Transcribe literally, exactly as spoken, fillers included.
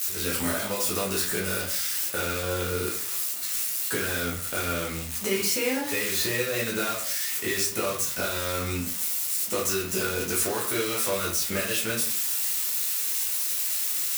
zeg maar. En wat we dan dus kunnen... Uh, kunnen um, deduceren. deduceren inderdaad, is dat, um, dat de, de, de voorkeuren van het management